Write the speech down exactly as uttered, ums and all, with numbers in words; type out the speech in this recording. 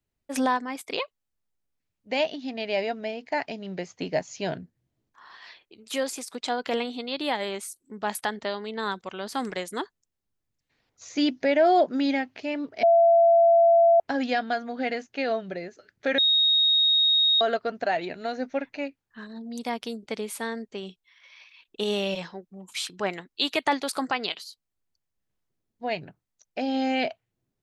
¿Es la maestría? de Ingeniería Biomédica en Investigación. Yo sí he escuchado que la ingeniería es bastante dominada por los hombres, ¿no? Sí, pero mira que eh, había más mujeres que hombres, pero todo lo contrario, no sé por qué. Ah, mira, qué interesante. Eh, ush, bueno, ¿y qué tal tus compañeros? Bueno, eh,